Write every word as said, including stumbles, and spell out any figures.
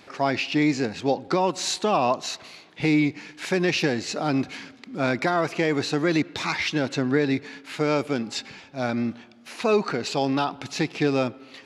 Christ Jesus. What God starts, he finishes. And uh, Gareth gave us a really passionate and really fervent um, focus on that particular